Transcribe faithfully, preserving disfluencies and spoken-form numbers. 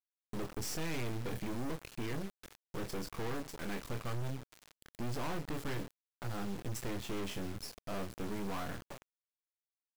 look the same, but if you look here where it says chords and I click on them, these are different um, instantiations of the rewire.